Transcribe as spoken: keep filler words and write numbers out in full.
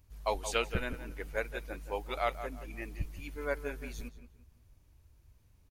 Auch seltenen und gefährdeten Vogelarten dienen die Tiefwetterwiesen.